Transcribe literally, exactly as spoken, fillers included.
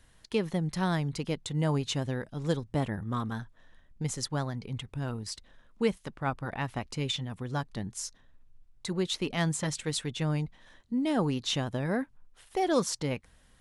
"Give them time to get to know each other a little better, Mamma," Missus Welland interposed, with the proper affectation of reluctance. To which the ancestress rejoined, "Know each other? Fiddlestick!